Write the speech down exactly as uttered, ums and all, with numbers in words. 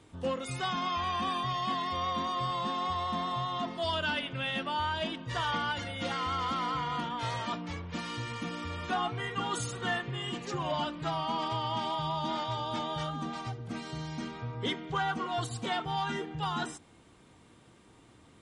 Por Zamora y Nueva Italia, caminos de Michoacán y pueblos que voy pasando.